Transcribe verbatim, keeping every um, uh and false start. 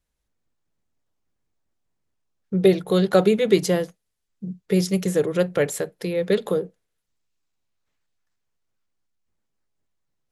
बिल्कुल, कभी भी भेजा भेजने की जरूरत पड़ सकती है, बिल्कुल।